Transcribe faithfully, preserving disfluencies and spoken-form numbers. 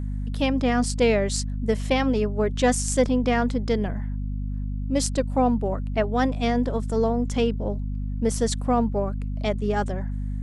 I came downstairs. The family were just sitting down to dinner. Mister Kronborg at one end of the long table, Missus Kronborg at the other.